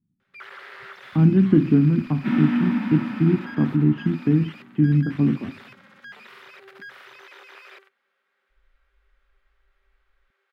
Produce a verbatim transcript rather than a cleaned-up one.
Under the German occupation, its Jewish population perished during the Holocaust.